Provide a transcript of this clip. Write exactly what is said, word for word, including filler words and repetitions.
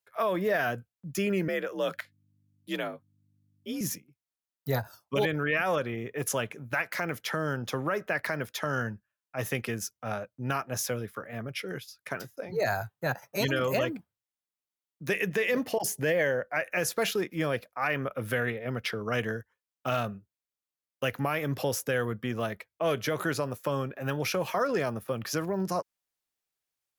oh yeah, Dini made it look, you know, easy. Yeah. But well, in reality, it's like that kind of turn, to write that kind of turn, I think is uh, not necessarily for amateurs kind of thing. Yeah. Yeah. And, you know, and, like the the impulse there, I, especially, you know, like I'm a very amateur writer. Um, like my impulse there would be like, oh, Joker's on the phone, and then we'll show Harley on the phone because everyone's